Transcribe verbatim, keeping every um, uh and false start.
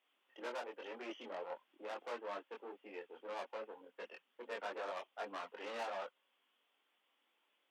ဒီဘက်ကနေသတင်းပေးရှိမှာပေါ့ဒီကဖွဲ့သွားစစ်ဖို့ရှိတယ်ဆိုတော့ဖွဲ့ဆုံးနဲ့တက်တယ်စစ်တဲ့ကကြတော့အဲ့မှာသတင်းရတော့